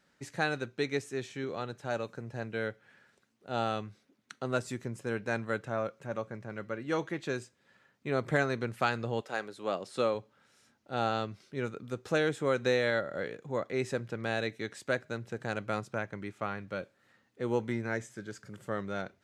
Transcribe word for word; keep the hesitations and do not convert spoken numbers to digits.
He's kind of the biggest issue on a title contender, um, unless you consider Denver a t- title contender. But Jokic has, you know, apparently been fine the whole time as well. So, um, you know, the, the players who are there, are, who are asymptomatic, you expect them to kind of bounce back and be fine. But it will be nice to just confirm that